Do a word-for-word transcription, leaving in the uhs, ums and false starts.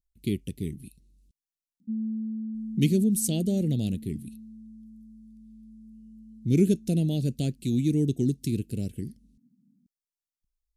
கேட்ட கேள்வி. மிகவும் சாதாரணமான கேள்வி. மிருகத்தனமாக தாக்கி உயிரோடு கொளுத்தி இருக்கிறார்கள்.